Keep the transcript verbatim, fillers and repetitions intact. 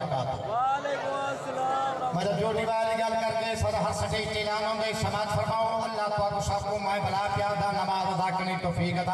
मदद जोड़ने वाली गल करके सर हर सटे इस्तेलाम होंगे समाज फरमाओ अल्लाह पाक सबको मैं भला प्यार दा नमाज अदा करने तौफीक अता